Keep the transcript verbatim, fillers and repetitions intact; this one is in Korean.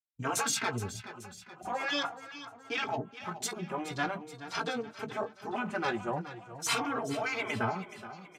여섯 시까지였습니다. 코로나십구 확진 병리자는 사전 투표 두 번째 날이죠. 삼월 오일입니다.